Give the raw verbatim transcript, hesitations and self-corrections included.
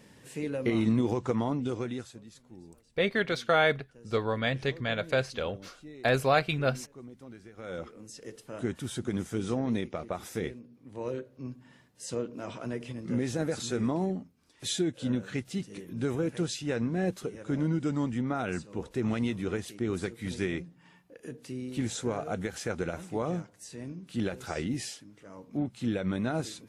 Et il nous recommande de relire ce discours. Baker described the Romantic Manifesto as lacking the que tout ce que nous faisons n'est pas parfait. Mais inversement, ceux qui nous critiquent devraient aussi admettre que nous nous donnons du mal pour témoigner du respect aux accusés, qu'ils soient adversaires de la foi, qu'ils la trahissent ou qu'ils la menacent